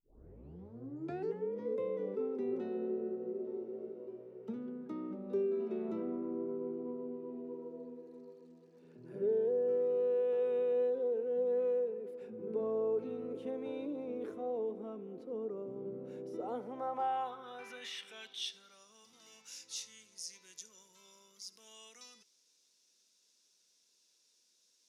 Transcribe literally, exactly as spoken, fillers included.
که میخواهم تو رو سهمم از عشقت چرا چیزی به جز باران